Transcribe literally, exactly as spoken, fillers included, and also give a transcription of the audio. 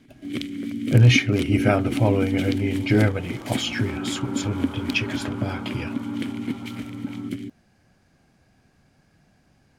Initially he found a following only in Germany, Austria, Switzerland and Czechoslovakia.